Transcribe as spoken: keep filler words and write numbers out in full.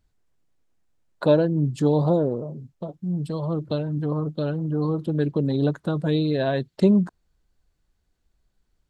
करण जौहर। करण जौहर करण जौहर करण जौहर तो मेरे को नहीं लगता भाई। I think